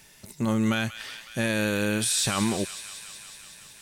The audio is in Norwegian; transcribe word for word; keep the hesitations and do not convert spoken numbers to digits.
Når vi eh, kommer opp